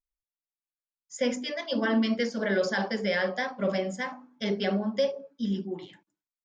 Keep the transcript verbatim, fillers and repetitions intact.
Se extienden igualmente sobre los Alpes de Alta Provenza, el Piamonte y Liguria.